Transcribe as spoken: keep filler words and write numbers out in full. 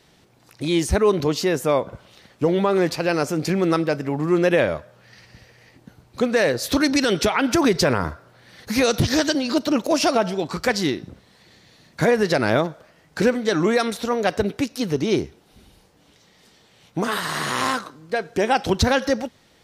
이 새로운 도시에서 욕망을 찾아 나선 젊은 남자들이 우르르 내려요. 근데 스토리빌은 저 안쪽에 있잖아. 그게 어떻게든 이것들을 꼬셔가지고 그까지 가야 되잖아요. 그러면 이제 루이 암스트롱 같은 삐끼들이 막 배가 도착할 때부터